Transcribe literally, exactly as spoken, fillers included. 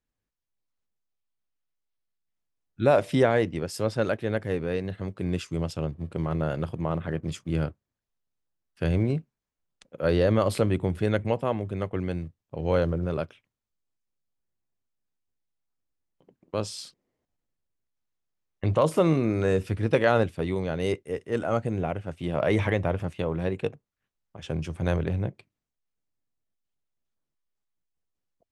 لا في عادي، بس مثلا الاكل هناك هيبقى ايه، ان احنا ممكن نشوي مثلا، ممكن معانا ناخد معانا حاجات نشويها. فاهمني؟ يا اما اصلا بيكون في هناك مطعم ممكن ناكل منه او هو يعمل لنا الاكل. بس انت اصلا فكرتك ايه عن الفيوم؟ يعني ايه ايه إيه الاماكن اللي عارفها فيها؟ اي حاجه انت عارفها فيها قولها لي كده عشان نشوف هنعمل ايه هناك.